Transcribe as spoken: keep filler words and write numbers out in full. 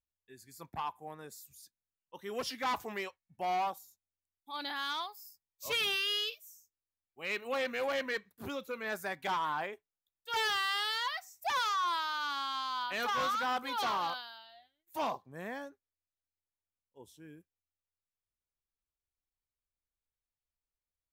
Let's get some popcorn. Let's... Okay, what you got for me, boss? Haunted house. Okay. Cheese. Wait, wait a minute, wait a minute. Filter me as that guy. Dress top. And it's gotta be top. Fuck, man. Oh shit.